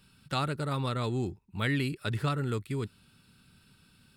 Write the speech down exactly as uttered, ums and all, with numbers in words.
తారక రామారావు మళ్ళీ అధికారంలోకి వ.